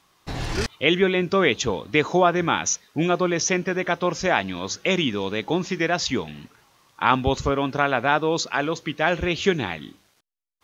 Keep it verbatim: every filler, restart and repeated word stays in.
El violento hecho dejó además un adolescente de catorce años herido de consideración. Ambos fueron trasladados al hospital regional.